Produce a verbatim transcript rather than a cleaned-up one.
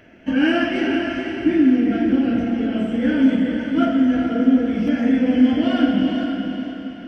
في المبادرة إلى صيام قبل مرور شهر رمضان